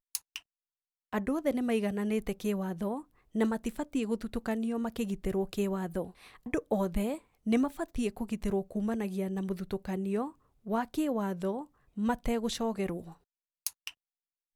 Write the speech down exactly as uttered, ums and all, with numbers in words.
Andũ othe nĩ maigananĩte kĩwatho na matibatiĩ gũthutũkanio makĩgitĩrwo kĩwatho. Andũ othe nĩ mabatiĩ kũgitĩrwo kumanagia na mũthutũkanio wa kĩwatho mategũcogerwo.